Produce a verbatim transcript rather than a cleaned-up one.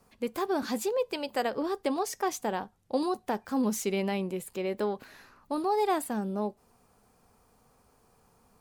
で多分初めて見たらうわってもしかしたら思ったかもしれないんですけれど、小野寺さんの